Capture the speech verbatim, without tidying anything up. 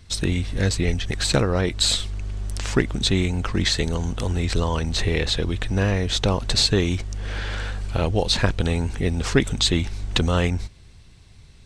As the, as the engine accelerates, frequency increasing on, on these lines here, so we can now start to see uh, what's happening in the frequency domain